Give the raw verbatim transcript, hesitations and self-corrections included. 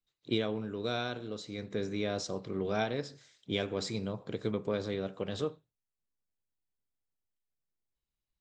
ir a un lugar, los siguientes días a otros lugares y algo así, ¿no? ¿Crees que me puedes ayudar con eso?